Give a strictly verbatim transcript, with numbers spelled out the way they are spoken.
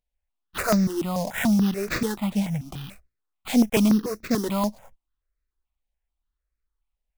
성의로 흥미를 기어가게 하는데 한때는 우편으로